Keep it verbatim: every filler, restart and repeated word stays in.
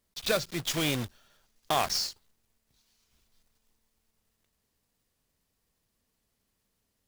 It's just between us.